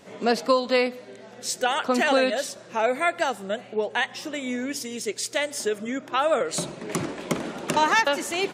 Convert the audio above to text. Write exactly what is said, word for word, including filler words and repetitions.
Miz Goldie, start conclude. telling us how her government will actually use these extensive new powers. I have to say...